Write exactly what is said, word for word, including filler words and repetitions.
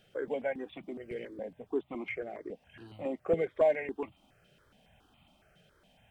poi guadagno sette milioni e mezzo, questo è lo scenario. Mm. Eh, come fare a riportare